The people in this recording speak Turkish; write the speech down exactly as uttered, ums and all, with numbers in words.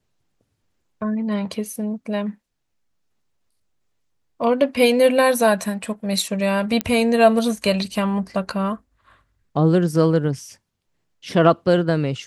Aynen, kesinlikle. Orada peynirler zaten çok meşhur ya. Bir peynir alırız gelirken mutlaka. Alırız alırız. Şarapları da meşhur.